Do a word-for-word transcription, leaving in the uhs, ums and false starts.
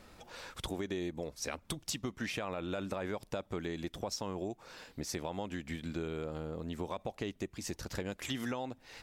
Vous trouvez des... Bon, c'est un tout petit peu plus cher. Là, là le driver tape les, les trois cents euros. Mais c'est vraiment du... du de, euh, au niveau rapport qualité-prix, c'est très très bien. Cleveland,